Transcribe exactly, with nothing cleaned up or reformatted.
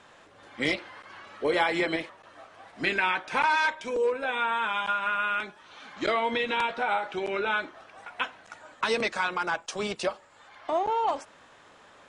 Eh? Oh, yeah, hear me? Me not talk too long. Yo, me not talk too long. I hear me call man a tweet, yo. Oh.